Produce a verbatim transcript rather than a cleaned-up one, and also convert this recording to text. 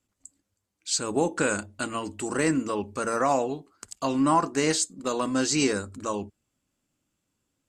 S'aboca en el torrent del Pererol al nord-est de la masia del